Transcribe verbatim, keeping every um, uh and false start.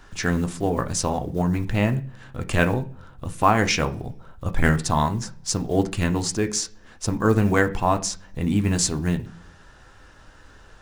Turning the floor, I saw a warming pan, a kettle, a fire shovel, a pair of tongs, some old candlesticks, some earthenware pots, and even a syringe.